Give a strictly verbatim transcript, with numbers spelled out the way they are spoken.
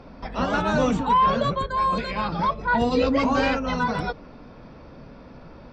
Ağlama. Ağlama. Ağlama. Ağlama.